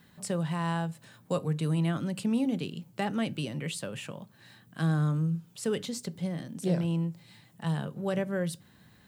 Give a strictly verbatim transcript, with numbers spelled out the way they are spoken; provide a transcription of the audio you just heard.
So have what we're doing out in the community. That might be under social. Um, so it just depends. Yeah. I mean, uh, whatever's